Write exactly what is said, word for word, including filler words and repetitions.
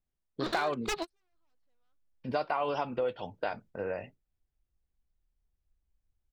就大陆你你知道大陆他们都会统战，对不对？